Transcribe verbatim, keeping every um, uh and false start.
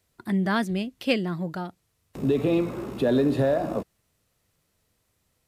अंदाज में खेलना होगा। देखें, चैलेंज है।